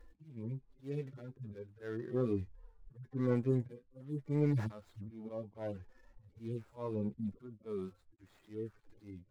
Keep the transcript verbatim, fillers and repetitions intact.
evening, he had gone to bed very early, recommending that everything in the house be well guarded, and he had fallen into a doze through sheer fatigue.